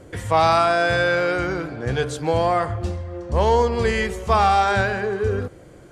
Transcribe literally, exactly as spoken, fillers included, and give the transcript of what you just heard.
Five minutes more, only five.